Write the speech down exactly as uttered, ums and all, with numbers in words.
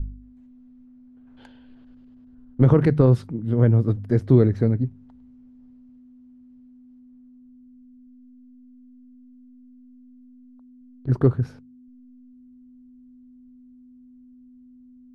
Mejor que todos. Bueno, es tu elección aquí. ¿Qué escoges?